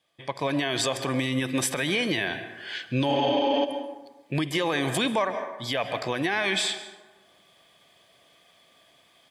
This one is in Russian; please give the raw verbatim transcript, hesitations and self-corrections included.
поклоняюсь, завтра у меня нет настроения, но мы делаем выбор, я поклоняюсь,